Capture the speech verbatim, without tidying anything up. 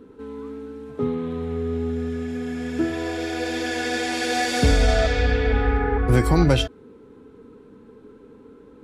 Willkommen bei